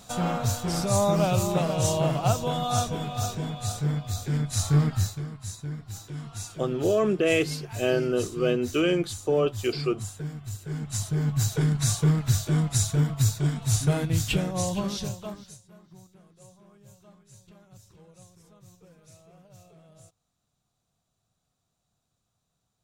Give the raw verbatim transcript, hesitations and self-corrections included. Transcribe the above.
سبحان الله. On warm days and when doing sports you should